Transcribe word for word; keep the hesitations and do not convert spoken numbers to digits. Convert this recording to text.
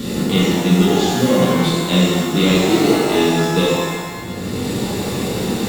in, in little swarms, and the idea is that